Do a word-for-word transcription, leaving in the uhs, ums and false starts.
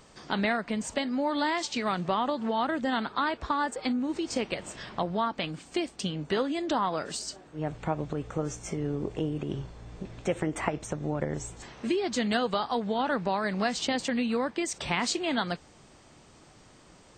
Americans spent more last year on bottled water than on iPods and movie tickets, a whopping fifteen billion dollars. We have probably close to eighty different types of waters. Via Genova, a water bar in Westchester, New York, is cashing in on the